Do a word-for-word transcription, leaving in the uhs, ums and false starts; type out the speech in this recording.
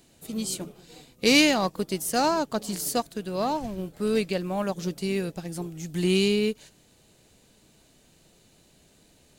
Finition. Et à côté de ça, quand ils sortent dehors, on peut également leur jeter euh, par exemple du blé,